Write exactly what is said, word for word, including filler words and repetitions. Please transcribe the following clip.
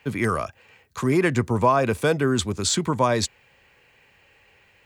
era, created to provide offenders with a supervised